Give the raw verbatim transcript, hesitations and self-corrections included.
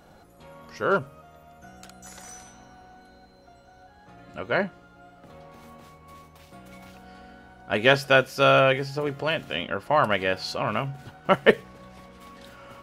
Sure. Okay. I guess that's, uh, I guess that's how we plant thing, or farm, I guess. I don't know. Alright.